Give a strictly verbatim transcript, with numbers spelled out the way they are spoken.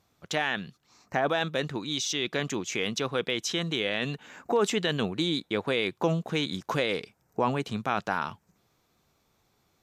战。台湾本土意识跟主权就会被牵连，过去的努力也会功亏一篑。王威婷报道。